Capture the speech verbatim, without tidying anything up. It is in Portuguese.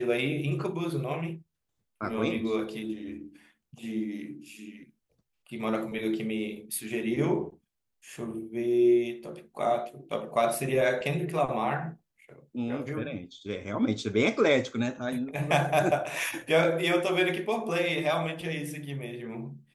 aí, Incubus, o nome. Ah, Meu amigo conheço. aqui de, de, de- que mora comigo aqui me sugeriu. Deixa eu ver. Top quatro. Top quatro seria Kendrick Lamar. Já, já Hum, viu? diferente. É, realmente, é bem eclético, né? Tá indo... E eu, e eu tô vendo aqui por play, realmente é isso aqui mesmo.